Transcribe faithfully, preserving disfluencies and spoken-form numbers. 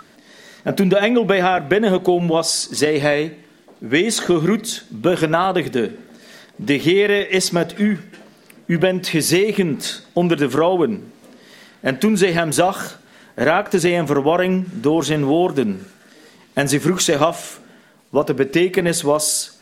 En toen de engel bij haar binnengekomen was, zei hij: wees gegroet, begenadigde. De Heere is met u. U bent gezegend onder de vrouwen. En toen zij hem zag, raakte zij in verwarring door zijn woorden. En zij vroeg zich af wat de betekenis was